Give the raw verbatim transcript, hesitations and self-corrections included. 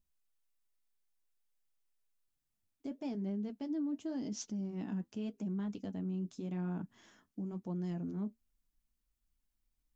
Depende, depende mucho este, a qué temática también quiera uno poner, ¿no?